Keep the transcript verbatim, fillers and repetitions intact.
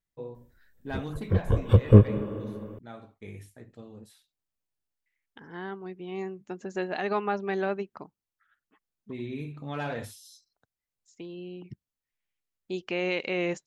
La música sí, de época incluso, la orquesta y todo eso. Ah, muy bien. Entonces es algo más melódico. Sí, ¿cómo la ves? Sí. Y que eh,